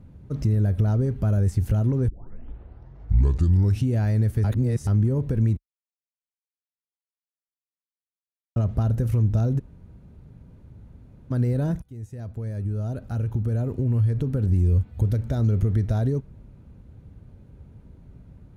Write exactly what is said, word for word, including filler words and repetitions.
tiene la clave para descifrarlo de la tecnología N F T. Cambio permite la parte frontal de manera quien sea puede ayudar a recuperar un objeto perdido, contactando al propietario